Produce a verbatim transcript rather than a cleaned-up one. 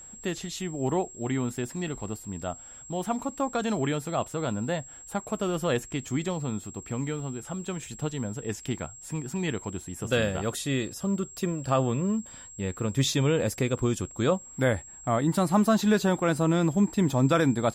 십 대 칠십오로 오리온스의 승리를 거뒀습니다. 뭐 삼 쿼터까지는 오리온스가 앞서갔는데 사 쿼터 돼서 에스케이 주희정 선수 또 변기훈 선수의 삼 점 슛이 터지면서 에스케이가 승, 승리를 거둘 수 있었습니다. 네, 역시 선두팀다운 예, 그런 뒷심을 에스케이가 보여줬고요. 네, 어, 인천 삼산 실내체육관에서는 홈팀 전자랜드가